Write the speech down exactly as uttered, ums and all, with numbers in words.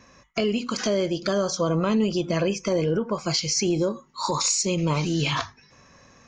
El disco está dedicado a su hermano y guitarrista del grupo fallecido, José María.